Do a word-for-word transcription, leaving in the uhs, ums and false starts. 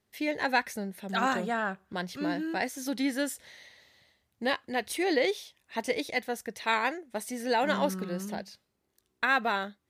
vielen Erwachsenenvermutung. Ah, ja. Manchmal. Mhm. Weißt du, so dieses, na, natürlich hatte ich etwas getan, was diese Laune mhm. ausgelöst hat. Aber